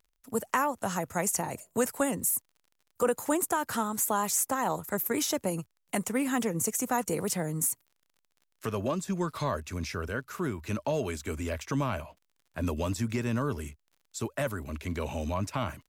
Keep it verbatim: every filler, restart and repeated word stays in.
without the high price tag with Quince. Go to quince.com slash style for free shipping and three sixty-five day returns. For the ones who work hard to ensure their crew can always go the extra mile, and the ones who get in early so everyone can go home on time,